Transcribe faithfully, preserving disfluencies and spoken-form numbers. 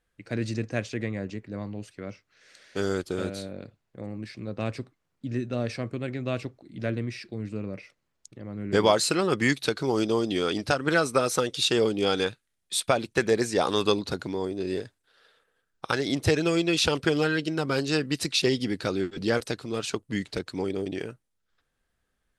Kalecileri Ter Stegen gelecek. Lewandowski var. Evet evet. Ee, onun dışında daha çok daha Şampiyonlar Ligi'nde daha çok ilerlemiş oyuncuları var. Hemen öyle Ve diyeyim. Barcelona büyük takım oyunu oynuyor. Inter biraz daha sanki şey oynuyor hani. Süper Lig'de deriz ya Anadolu takımı oyunu diye. Hani Inter'in oyunu Şampiyonlar Ligi'nde bence bir tık şey gibi kalıyor. Diğer takımlar çok büyük takım oyunu oynuyor.